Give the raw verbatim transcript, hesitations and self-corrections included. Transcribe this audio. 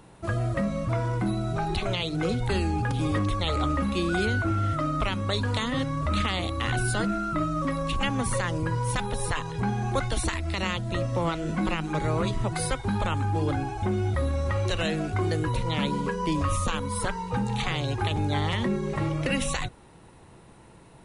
ថ្ងៃនេះគឺជាថ្ងៃអង្គារប្រាំបីកើតខែអាសត់ឆ្នាំម្សាញ់ស័កស័កពុទ្ធសករាជពីរពាន់ប្រាំរយហកសិបប្រាំបួនត្រូវនឹងថ្ងៃទីសាមសិបខែកញ្ញាគ្រិស្តសក